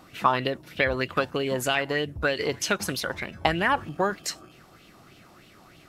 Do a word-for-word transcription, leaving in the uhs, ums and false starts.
find it fairly quickly as I did, but it took some searching. And that worked